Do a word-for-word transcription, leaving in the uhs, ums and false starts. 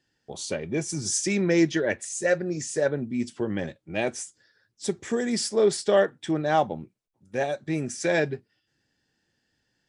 we'll say. This is a C major at seventy-seven beats per minute, and that's it's a pretty slow start to an album. That being said,